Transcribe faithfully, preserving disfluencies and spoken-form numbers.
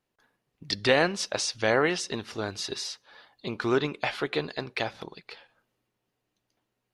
The dance has various influences, including African and Catholic.